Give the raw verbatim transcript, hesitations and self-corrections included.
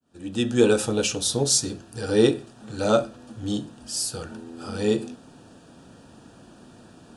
Du début à la fin de la chanson, c'est Ré, La, Mi, Sol. Ré,